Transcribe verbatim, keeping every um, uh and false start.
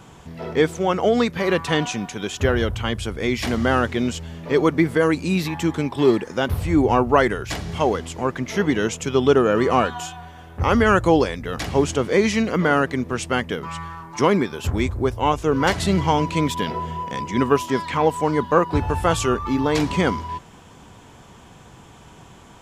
If one only paid attention to the stereotypes of Asian Americans, it would be very easy to conclude that few are writers, poets, or contributors to the literary arts. I'm Eric Olander, host of Asian American Perspectives. Join me this week with author Maxine Hong Kingston and University of California, Berkeley professor Elaine Kim.